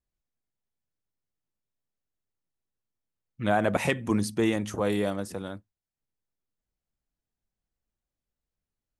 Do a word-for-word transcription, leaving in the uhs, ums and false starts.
لا انا بحبه نسبيا شوية مثلا.